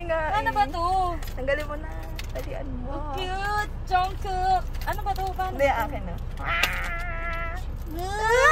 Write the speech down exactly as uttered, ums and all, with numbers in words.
Ano ba to? Tanggalin mo na. Talian mo. Oh, cute! Jungkook! Ano ba to? Paano? Hindi, akin na.